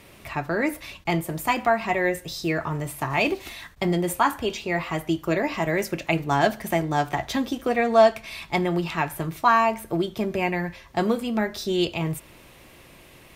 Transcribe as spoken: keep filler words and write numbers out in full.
covers and some sidebar headers here on the side. And then this last page here has the glitter headers, which I love because I love that chunky glitter look. And then we have some flags, a weekend banner, a movie marquee, and